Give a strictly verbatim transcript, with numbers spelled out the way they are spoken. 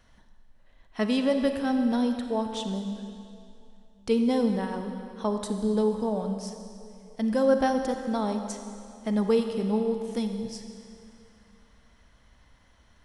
have even become night watchmen. They know now how to blow horns and go about at night and awaken old things.